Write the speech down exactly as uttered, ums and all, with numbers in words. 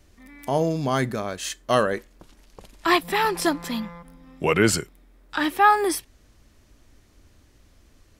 Oh my gosh. Alright. I found something. What is it? I found this